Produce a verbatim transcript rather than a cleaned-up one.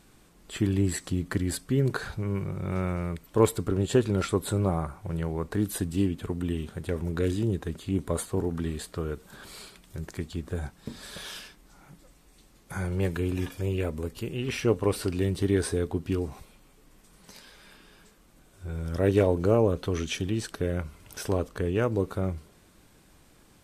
Чилийский Криспинг. Просто примечательно, что цена у него тридцать девять рублей, хотя в магазине такие по сто рублей стоят. Это какие-то мега элитные яблоки. И еще просто для интереса я купил Роял Гала, тоже чилийское, сладкое яблоко.